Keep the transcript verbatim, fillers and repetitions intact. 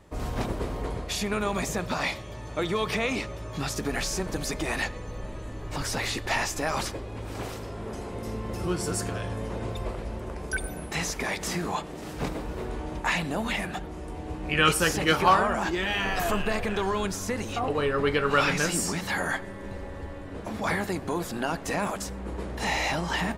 Shinonome-senpai, are you okay? Must have been her symptoms again. Looks like she passed out. Who is this guy? This guy too. I know him. You know Sekigahara? Yeah. From back in the ruined city. Oh wait, are we gonna reminisce? Why is he with her? Why are they both knocked out? The hell happened?